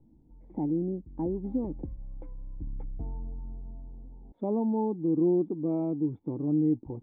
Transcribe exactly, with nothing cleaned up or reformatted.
سلیمی ایوبزاد. سلام و درود به دوستان